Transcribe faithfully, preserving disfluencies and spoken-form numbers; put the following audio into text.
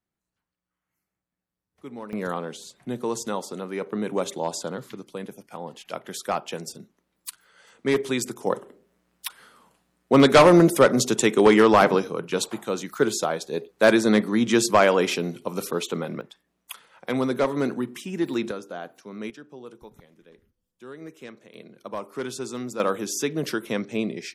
Good morning, Your Honors. Nicholas Nelson of the Upper Midwest Law Center for the Plaintiff Appellant, Doctor Scott Jensen. May it please the Court. When the government threatens to take away your livelihood just because you criticized it, that is an egregious violation of the First Amendment. And when the government repeatedly does that to a major political candidate during the campaign about criticisms that are his signature campaign issue,